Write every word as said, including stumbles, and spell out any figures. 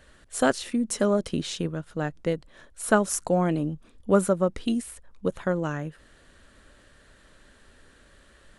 Such futility, she reflected, self-scorning, was of a piece with her life.